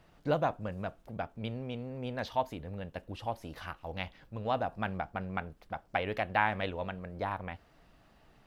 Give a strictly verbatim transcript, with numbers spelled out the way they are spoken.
แล้วแบบเหมือนแบบแบบมิ้นมิ้นมิ้นอะชอบสีน้ำเงินแต่กูชอบสีขาวไงมึงว่าแบบมันแบบมันมันแบบไปด้วยกันได้ไหมหรือว่ามันมันยากไหม